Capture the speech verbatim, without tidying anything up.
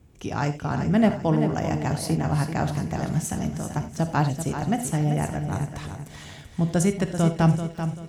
aikaa, niin mene polulle ja käy siinä vähän käyskentelemässä, niin tuota, sä pääset siitä metsään ja järven rantaan. Mutta sitten tuota,